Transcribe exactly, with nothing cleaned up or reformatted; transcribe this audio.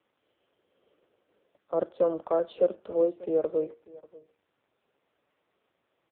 Артем Качер, твой первый.